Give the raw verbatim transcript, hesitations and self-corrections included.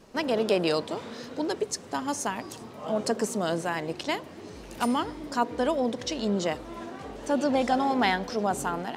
Geri geliyordu. Bunda bir tık daha sert, orta kısmı özellikle ama katları oldukça ince. Tadı vegan olmayan kruvasanlara